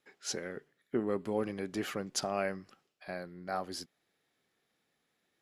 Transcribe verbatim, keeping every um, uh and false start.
So we were born in a different time, and now is